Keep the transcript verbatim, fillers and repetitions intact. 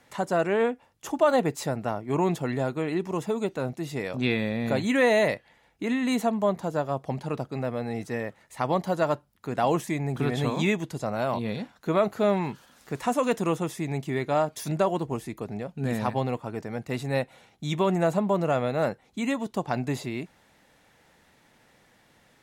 타자를 초반에 배치한다. 이런 전략을 일부러 세우겠다는 뜻이에요. 예. 그러니까 일 회에 일, 이, 삼 번 타자가 범타로 다 끝나면 이제 사 번 타자가 그 나올 수 있는 기회는 그렇죠. 이 회부터잖아요. 예. 그만큼 그 타석에 들어설 수 있는 기회가 준다고도 볼 수 있거든요. 네. 사 번으로 가게 되면 대신에 이 번이나 삼 번을 하면은 일 회부터 반드시